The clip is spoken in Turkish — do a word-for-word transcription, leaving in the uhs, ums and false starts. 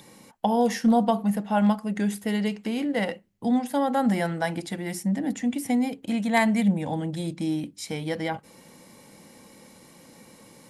Aa, şuna bak, mesela parmakla göstererek değil de umursamadan da yanından geçebilirsin, değil mi? Çünkü seni ilgilendirmiyor onun giydiği şey ya da